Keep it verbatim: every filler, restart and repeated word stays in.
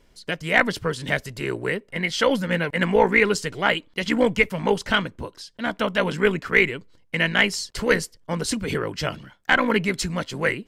that the average person has to deal with, and it shows them in a, in a more realistic light that you won't get from most comic books. And I thought that was really creative and a nice twist on the superhero genre. I don't want to give too much away,